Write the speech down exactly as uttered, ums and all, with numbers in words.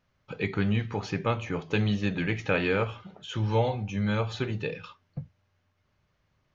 est connu pour ses peintures tamisées de l'extérieur, souvent d'humeur solitaire.